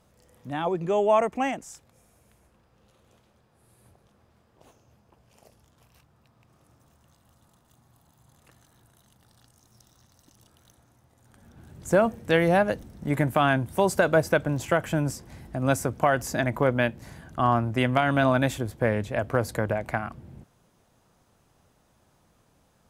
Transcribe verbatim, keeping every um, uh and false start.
Now we can go water plants. So there you have it. You can find full step-by-step instructions and lists of parts and equipment on the Environmental Initiatives page at prosco dot com.